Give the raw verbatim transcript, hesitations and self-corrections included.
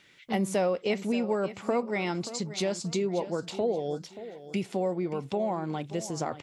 And so if we were programmed to just do what we're told before we were born, like this is our